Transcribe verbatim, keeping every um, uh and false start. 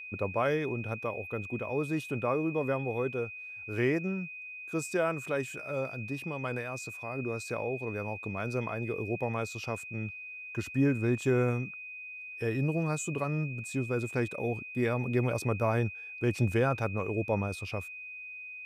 mit dabei und hat da auch ganz gute Aussicht. Und darüber werden wir heute reden. Christian, vielleicht äh, an dich mal meine erste Frage. Du hast ja auch, oder wir haben auch gemeinsam einige Europameisterschaften gespielt. Welche Erinnerung hast du dran? Beziehungsweise vielleicht auch, gehen wir erstmal dahin, welchen Wert hat eine Europameisterschaft?